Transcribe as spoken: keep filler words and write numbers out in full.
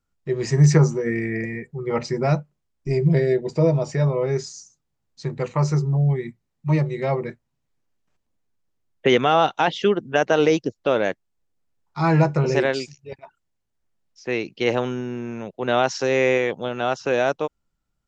en mis inicios de universidad y me gustó demasiado. Es, su interfaz es muy, muy amigable. Se llamaba Azure Data Lake Storage. Ah, Data Ese era Lake, el, sí, ya. sí, que es un, una base, bueno, una base de datos